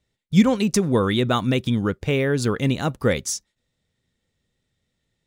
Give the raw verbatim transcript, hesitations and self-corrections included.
You don't need to worry about making repairs or any upgrades.